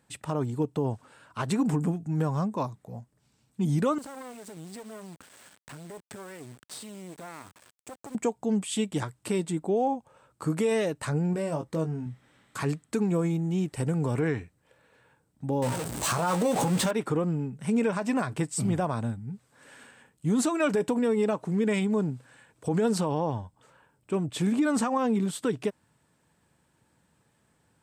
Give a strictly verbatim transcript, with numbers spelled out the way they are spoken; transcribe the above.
십팔억 이것도 아직은 불분명한 것 같고. 이런 상황에서 이재명 당대표의 입지가 조금 조금씩 약해지고 그게 당내 어떤 갈등 요인이 되는 거를 뭐 바라고 검찰이 그런 행위를 하지는 않겠습니다만은 음. 윤석열 대통령이나 국민의힘은 보면서 좀 즐기는 상황일 수도 있겠.